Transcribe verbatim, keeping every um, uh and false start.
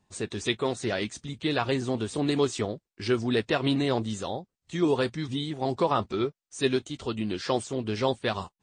Cette séquence et a expliqué la raison de son émotion. Je voulais terminer en disant, tu aurais pu vivre encore un peu, c'est le titre d'une chanson de Jean Ferrat.